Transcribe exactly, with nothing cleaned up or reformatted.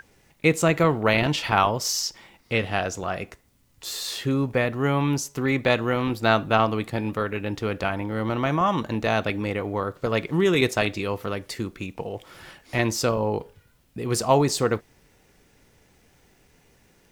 It's like a ranch house. It has like two bedrooms, three bedrooms. Now, now that we converted into a dining room, and my mom and dad like made it work, but like really it's ideal for like two people. And so it was always sort of